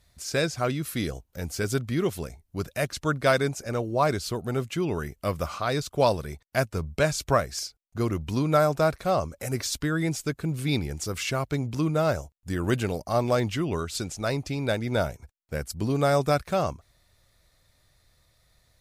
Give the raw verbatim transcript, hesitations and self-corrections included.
says how you feel and says it beautifully with expert guidance and a wide assortment of jewelry of the highest quality at the best price. Go to Blue Nile dot com and experience the convenience of shopping Blue Nile, the original online jeweler since nineteen ninety-nine. That's Blue Nile dot com.